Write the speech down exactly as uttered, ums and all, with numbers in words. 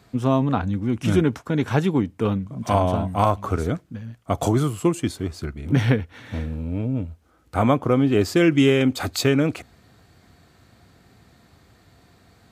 잠수함은 아니고요. 기존에 네. 북한이 가지고 있던 잠수함. 아, 아 그래요? 네. 아 거기서도 쏠 수 있어요, 에스엘비엠? 네. 오. 다만 그러면 이제 에스엘비엠 자체는